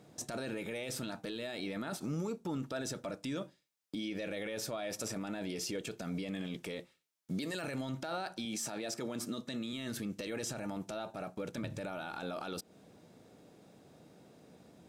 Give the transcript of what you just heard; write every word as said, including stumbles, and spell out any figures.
estar de regreso en la pelea y demás. Muy puntual ese partido y de regreso a esta semana dieciocho también, en el que viene la remontada y sabías que Wentz no tenía en su interior esa remontada para poderte meter a, a, a los